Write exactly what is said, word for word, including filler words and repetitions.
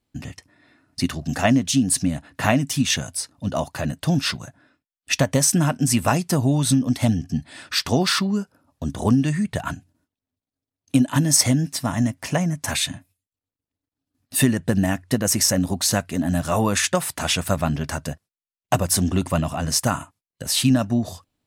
Sie trugen keine Jeans mehr, keine T-Shirts und auch keine Turnschuhe. Stattdessen hatten sie weite Hosen und Hemden, Strohschuhe und runde Hüte an. In Annes Hemd war eine kleine Tasche. Philipp bemerkte, dass sich sein Rucksack in eine raue Stofftasche verwandelt hatte. Aber zum Glück war noch alles da. Das China-Buch,